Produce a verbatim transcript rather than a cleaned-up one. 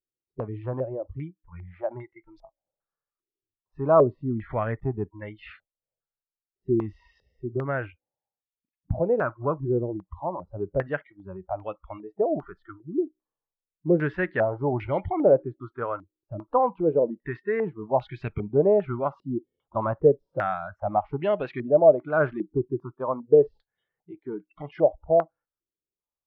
Si tu n'avais jamais rien pris, tu n'aurais jamais été comme ça. C'est là aussi où il faut arrêter d'être naïf. C'est, c'est dommage. Prenez la voie que vous avez envie de prendre. Ça ne veut pas dire que vous n'avez pas le droit de prendre des stéroïdes. Vous faites ce que vous voulez. Moi, je sais qu'il y a un jour où je vais en prendre de la testostérone. Ça me tente, tu vois, j'ai envie de tester. Je veux voir ce que ça peut me donner. Je veux voir si, dans ma tête, ça, ça marche bien. Parce qu'évidemment, avec l'âge, les taux de testostérone baissent. Et que quand tu en reprends,